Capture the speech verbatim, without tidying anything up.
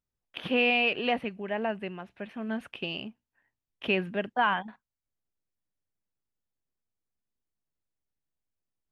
que le asegura a las demás personas que, que es verdad.